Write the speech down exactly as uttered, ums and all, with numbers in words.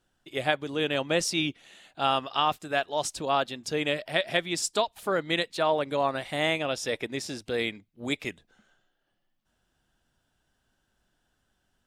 you had with Lionel Messi um, after that loss to Argentina. H- have you stopped for a minute, Joel, and gone, hang on a second, this has been wicked?